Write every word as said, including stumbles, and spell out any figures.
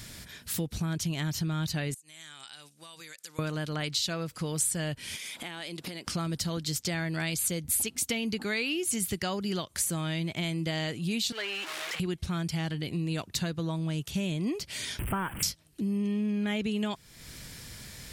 for planting our tomatoes now. Uh, while we were at the Royal Adelaide Show, of course, uh, our independent climatologist Darren Ray said sixteen degrees is the Goldilocks zone, and uh, usually he would plant out it in the October long weekend, but maybe not